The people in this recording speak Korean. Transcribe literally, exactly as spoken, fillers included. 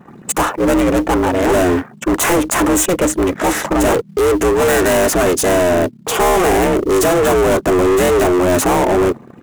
이런 얘기를 했단 말이에요. 네. 좀 잘 잡을 수 있겠습니까? 자, 이 부분에 대해서 이제 처음에 이전 정부였던 문재인 정부에서 어느